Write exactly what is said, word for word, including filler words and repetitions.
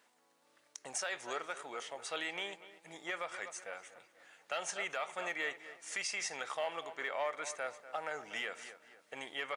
en sy woorde gehoorsaam, sal jy nie in die ewigheid sterf nie. Dan sal die dag wanneer jy fisies en liggaamlik op hierdie aarde sterf, aanhou leef in die ewigheid.